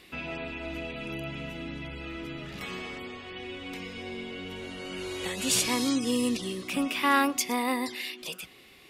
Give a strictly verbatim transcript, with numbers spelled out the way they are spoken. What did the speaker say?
ตอนที่ฉันยืนอยู่ข้างๆเธอ